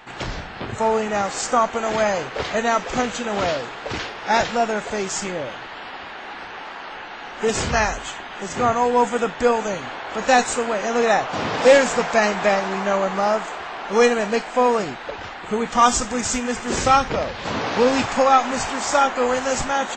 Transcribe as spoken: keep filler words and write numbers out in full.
Foley now stomping away, and now punching away at Leatherface here. This match has gone all over the building, but that's the way. And look at that. There's the Bang Bang we know and love. And wait a minute, Mick Foley. Could we possibly see Mister Socko? Will he pull out Mister Socko in this match?